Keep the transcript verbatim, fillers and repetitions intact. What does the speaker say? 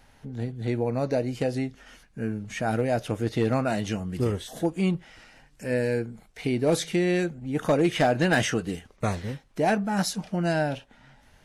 حیوانات در یک از این شهرهای اطراف تهران انجام میده. درست. خب این پیداست که یه کاری کرده نشده. بله. در بحث هنر